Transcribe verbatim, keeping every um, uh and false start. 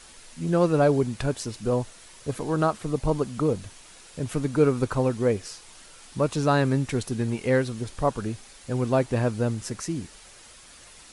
You know that I wouldn't touch this bill if it were not for the public good, and for the good of the colored race, much as I am interested in the heirs of this property and would like to have them succeed.